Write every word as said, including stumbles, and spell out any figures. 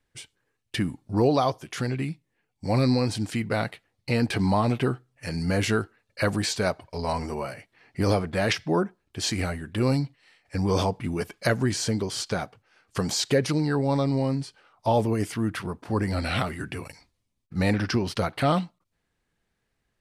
to roll out the Trinity, one-on-ones and feedback, and to monitor and measure every step along the way. You'll have a dashboard to see how you're doing, and we'll help you with every single step, from scheduling your one-on-ones all the way through to reporting on how you're doing. manager tools dot com.